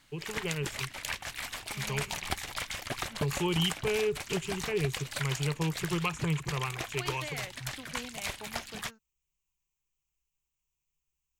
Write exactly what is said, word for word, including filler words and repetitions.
outro lugar, assim. Então, então Floripa eu te indicaria. Mas você já falou que você foi bastante pra lá, né? Você pois gosta. É, tu vê, né? Como as coisas